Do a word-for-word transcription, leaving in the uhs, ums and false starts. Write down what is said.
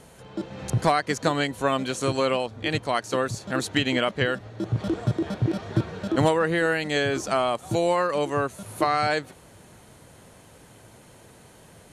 Clock is coming from just a little any clock source, and we're speeding it up here. And what we're hearing is uh, four over five